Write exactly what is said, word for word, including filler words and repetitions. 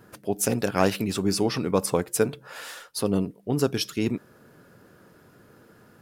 Prozent erreichen, die sowieso schon überzeugt sind, sondern unser Bestreben